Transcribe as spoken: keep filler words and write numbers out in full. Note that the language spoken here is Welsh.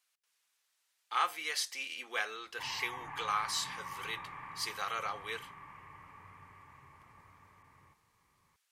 A fues di i weld y lliw glas hyfryd sydd ar yr awyr?